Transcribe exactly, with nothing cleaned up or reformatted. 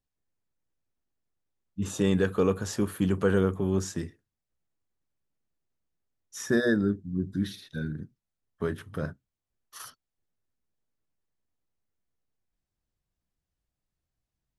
E você ainda coloca seu filho pra jogar com você. Você é louco, muito chave. Pode pá.